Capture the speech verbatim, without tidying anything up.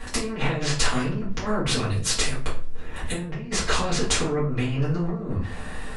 sting has tiny barbs on its tip, and these cause it to remain in the wound.